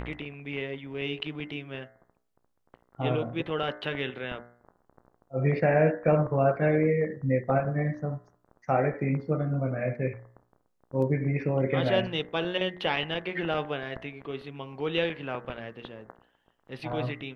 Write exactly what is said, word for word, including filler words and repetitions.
की टीम भी है, यूएई की भी टीम है, ये हाँ। लोग भी थोड़ा अच्छा खेल रहे हैं अब। अभी शायद कब हुआ था ये, नेपाल ने सब साढ़े तीन सौ रन बनाए थे, वो भी बीस ओवर के हाँ शायद मैच। नेपाल ने चाइना के खिलाफ बनाए थे कि कोई सी मंगोलिया के खिलाफ बनाए थे शायद, ऐसी कोई सी हाँ टीम